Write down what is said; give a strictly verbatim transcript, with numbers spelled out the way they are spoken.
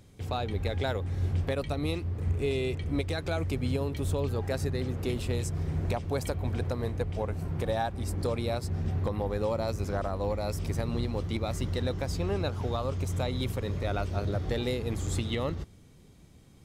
Me queda claro, pero también eh, me queda claro que Beyond Two Souls lo que hace David Cage es que apuesta completamente por crear historias conmovedoras, desgarradoras, que sean muy emotivas y que le ocasionen al jugador que está ahí frente a la, a la tele en su sillón